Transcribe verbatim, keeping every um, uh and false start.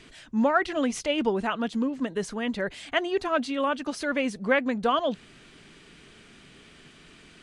marginally stable without much movement this winter. And the Utah Geological Survey's Greg McDonald